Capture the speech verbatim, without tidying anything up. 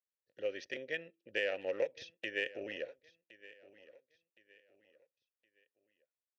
Lo distinguen de amolops y de huías.